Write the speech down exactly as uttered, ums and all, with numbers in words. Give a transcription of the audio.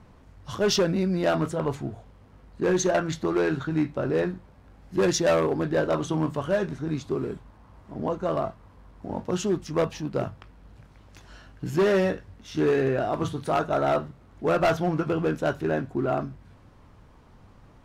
אחרי שנים נהיה המצב הפוך. זה שהיה משתולל התחיל להתפלל, זה שהיה עומד ליד אבא שלו ומפחד התחיל להשתולל. מה קרה? הוא אמר פשוט, תשובה פשוטה. זה שאבא שלו צעק עליו, הוא היה בעצמו מדבר באמצע התפילה עם כולם,